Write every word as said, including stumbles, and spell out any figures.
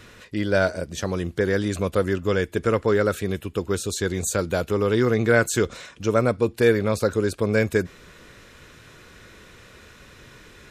il, diciamo, l'imperialismo tra virgolette, però poi alla fine tutto questo si è rinsaldato. Allora io ringrazio Giovanna Botteri, nostra corrispondente